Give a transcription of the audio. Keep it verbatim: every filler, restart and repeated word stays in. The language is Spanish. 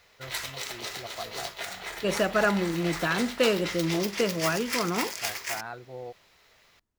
No sé cómo se dice la palabra. Que sea para mutante, que te mutes o algo, ¿no? Acá algo